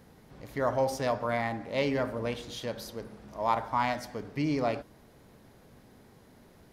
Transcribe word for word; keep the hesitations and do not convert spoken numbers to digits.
If you're a wholesale brand, A, you have relationships with a lot of clients, but B, like